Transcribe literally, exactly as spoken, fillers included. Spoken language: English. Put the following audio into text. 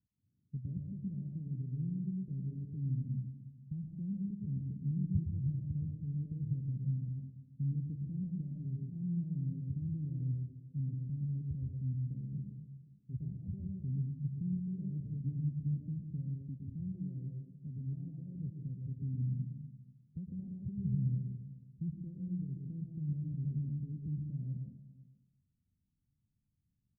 The best we could offer was a room and a table with the animals. How strange to think that many people had a place to lay their head that night, and yet the Son of God was unknowingly turned away and was finally placed in the stable. Without question, the King of the earth would not have let themselves be turned away and would not have ever slept with the animals. Think about King Herod. He certainly would have sent someone to let him sleep inside.